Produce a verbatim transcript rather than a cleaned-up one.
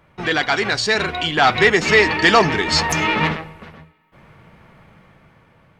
De la cadena SER y la B B C de Londres.